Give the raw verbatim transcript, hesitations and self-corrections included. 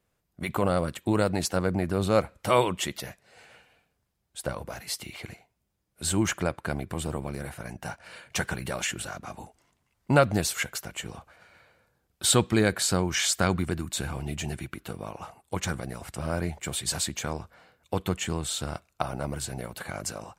Vykonávať úradný stavebný dozor? To určite. Stavbári stíchli. S úšklapkami pozorovali referenta. Čakali ďalšiu zábavu. Na dnes však stačilo. Sopliak sa už stavby vedúceho nič nevypytoval. Očervenel v tvári, čo si zasičal, otočil sa a namrzene odchádzal.